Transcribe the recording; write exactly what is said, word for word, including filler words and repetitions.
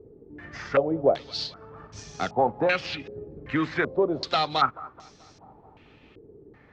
são iguais. Acontece que o setor está amarrado.